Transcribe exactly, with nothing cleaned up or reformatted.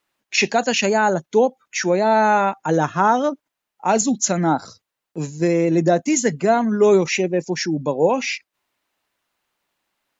כשקטש היה על הטופ, כשהוא היה על ההר, אז הוא צנח. ולדעתי זה גם לא יושב איפשהו בראש.